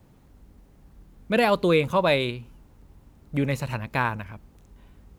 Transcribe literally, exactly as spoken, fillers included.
ไม่ได้เอาตัวเองเข้าไปอยู่ในสถานการณ์นะครับ